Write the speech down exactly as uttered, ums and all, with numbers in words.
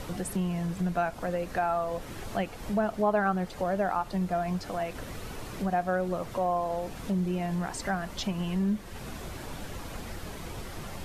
The scenes in the book where they go, like, wh- while they're on their tour, they're often going to, like, whatever local Indian restaurant chain